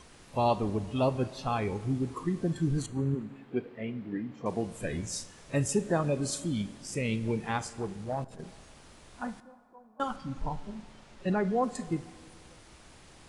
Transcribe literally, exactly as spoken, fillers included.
Father would love a child who would creep into his room with angry, troubled face and sit down at his feet, saying when asked what he wanted, "I feel so naughty, Papa, and I want to get